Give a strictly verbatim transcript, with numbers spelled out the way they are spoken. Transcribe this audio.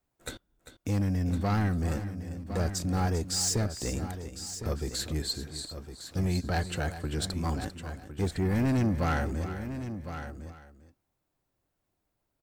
in an environment that's not accepting of excuses. Let me backtrack for just a moment. If you're in an environment